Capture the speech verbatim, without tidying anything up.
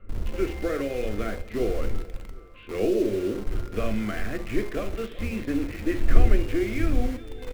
to spread all of that joy. So, the magic of the season is coming to you